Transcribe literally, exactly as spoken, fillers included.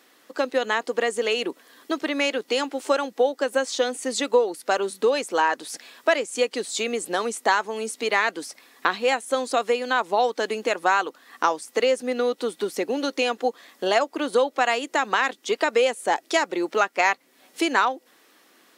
No Campeonato Brasileiro, no primeiro tempo foram poucas as chances de gols para os dois lados. Parecia que os times não estavam inspirados. A reação só veio na volta do intervalo. Aos três minutos do segundo tempo, Léo cruzou para Itamar de cabeça, que abriu o placar. Final